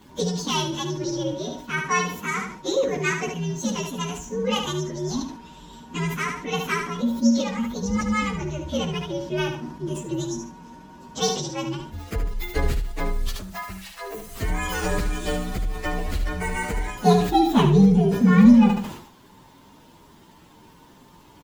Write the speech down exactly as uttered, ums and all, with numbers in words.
தீட்சாரி தண்ணி குடிக்கிறது, சாப்பாடு சாப்பிட்டு ஒரு நாற்பது நிமிஷம் கழிச்சு நல்லா சூடா தண்ணி குடிங்க. நம்ம சாப்பிட்ற சாப்பாடு சீக்கிரமா செரிமானம் பண்றதுக்கு ரொம்ப ஹெல்ப்ஃபுல்லா இருக்கும் இந்த சுடுதண்ணி. ட்ரை பண்ணி பாருங்க. எக்ஸசைஸ் அப்படின்றது